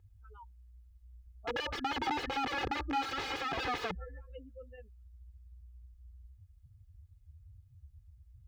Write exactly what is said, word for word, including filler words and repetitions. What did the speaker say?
বললেন